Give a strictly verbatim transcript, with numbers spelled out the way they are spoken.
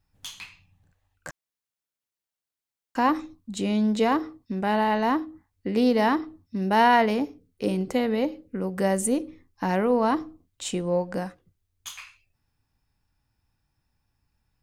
Ka, Jinja, Mbalala, Lira, Mbale, Entebbe, Lugazi, Arua, Kiboga.